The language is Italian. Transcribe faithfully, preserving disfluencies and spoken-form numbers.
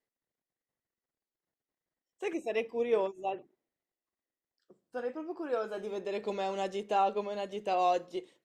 Sai che sarei curiosa? Sarei proprio curiosa di vedere com'è una gita, come una gita oggi.